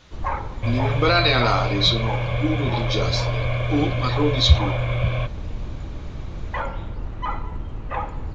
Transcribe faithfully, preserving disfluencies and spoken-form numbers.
Le membrane alari sono bruno-grigiastre o marroni scuri.